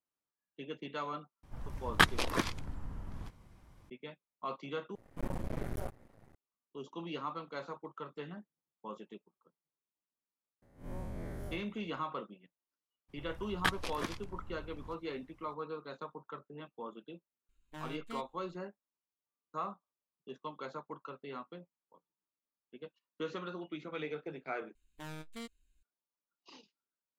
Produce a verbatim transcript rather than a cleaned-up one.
ठीक है, theta one तो पॉजिटिव, ठीक है, और थीटा टू तो इसको भी यहाँ पे हम कैसा पुट करते हैं, पॉजिटिव पुट करते हैं। सेम चीज यहाँ पर भी है, थीटा टू यहाँ पे पॉजिटिव पुट किया गया बिकॉज ये एंटी क्लॉकवाइज है, कैसा पुट करते हैं, पॉजिटिव, और ये क्लॉकवाइज है था तो इसको हम कैसा पुट करते हैं यहाँ पे, ठीक है। तो ऐसे मैंने तो पीछे में लेकर के दिखाया भी,